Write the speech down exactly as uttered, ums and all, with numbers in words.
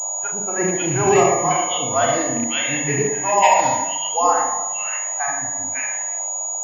Just so they can build up muscle, right? And it's called why?